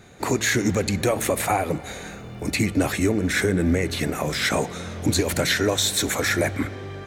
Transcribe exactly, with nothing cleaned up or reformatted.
Kutsche über die Dörfer fahren und hielt nach jungen, schönen Mädchen Ausschau, um sie auf das Schloss zu verschleppen.